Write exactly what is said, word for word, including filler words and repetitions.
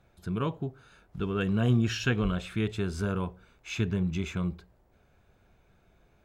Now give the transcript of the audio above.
w tym roku do bodaj najniższego na świecie zero przecinek siedemdziesiąt